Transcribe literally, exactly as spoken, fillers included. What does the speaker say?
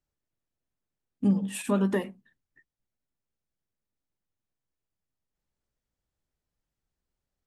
嗯，说的对。